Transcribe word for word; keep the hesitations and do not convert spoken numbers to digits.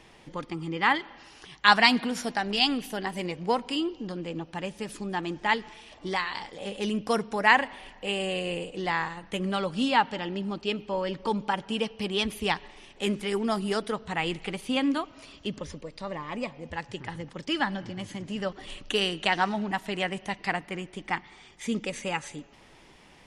deporte en general. Habrá incluso también zonas de networking, donde nos parece fundamental la, el incorporar eh, la tecnología, pero al mismo tiempo el compartir experiencias entre unos y otros para ir creciendo. Y, por supuesto, habrá áreas de prácticas deportivas. No tiene sentido que, que hagamos una feria de estas características sin que sea así.